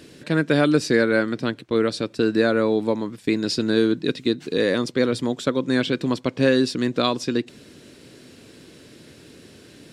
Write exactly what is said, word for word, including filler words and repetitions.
Jag kan inte heller se det med tanke på hur det har sett tidigare och var man befinner sig nu. Jag tycker en spelare som också har gått ner sig, Thomas Partey, som inte alls är lika...